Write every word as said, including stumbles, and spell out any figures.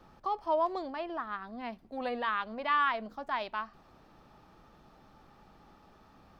ก็เพราะว่ามึงไม่ล้างไงกูเลยล้างไม่ได้มึงเข้าใจปะ